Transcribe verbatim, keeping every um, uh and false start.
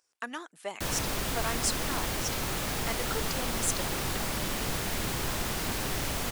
I'm not vexed, but I'm surprised, and a good deal mystified.